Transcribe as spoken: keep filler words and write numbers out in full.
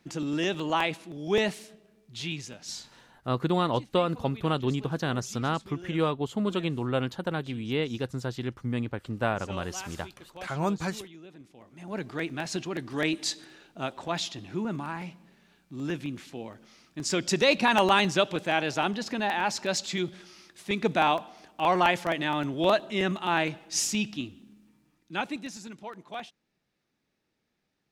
to live life with Jesus. 어, 그동안 어떠한 검토나 논의도 하지 않았으나 불필요하고 소모적인 논란을 차단하기 위해 이 같은 사실을 분명히 밝힌다라고 말했습니다. 당원 팔십 Man, what a great message. What a great uh, question. Who am I living for? And so today kind of lines up with that as I'm just going to ask us to think about our life right now and what am I seeking? And I think this is an important question.